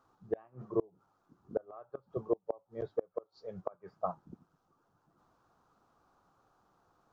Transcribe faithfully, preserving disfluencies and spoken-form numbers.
Jang Group, the largest group of newspapers in Pakistan.